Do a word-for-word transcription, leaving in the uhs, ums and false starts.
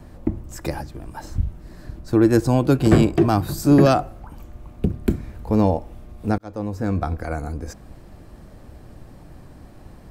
つけ始めます。それでその時にまあ普通はこの中戸の旋盤からなんです。